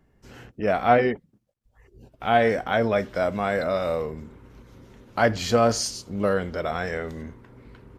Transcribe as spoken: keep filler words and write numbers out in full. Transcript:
Yeah, I I I like that. My um I just learned that I am